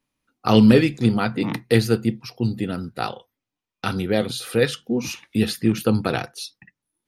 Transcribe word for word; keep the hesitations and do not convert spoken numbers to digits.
El medi climàtic és de tipus continental, amb hiverns frescos i estius temperats.